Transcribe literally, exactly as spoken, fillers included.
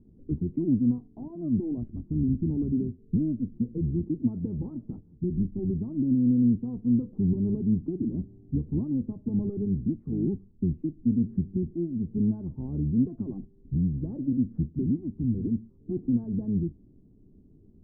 öteki ucuna anında ulaşması mümkün olabilir. Ne yazık ki egzotik madde varsa ve bir solucan deneyinin inşasında kullanılabilse bile yapılan hesaplamaların birçoğu ışık gibi kütlesiz cisimler haricinde kalan bizler gibi kütleli cisimlerin bu tünelden geçtiği